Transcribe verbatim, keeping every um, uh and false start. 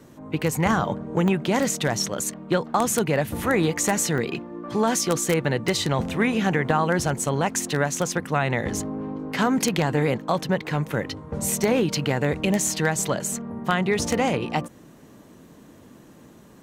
Because now, when you get a Stressless, you'll also get a free accessory. Plus, you'll save an additional three hundred dollars on select Stressless recliners. Come together in ultimate comfort. Stay together in a Stressless. Find yours today at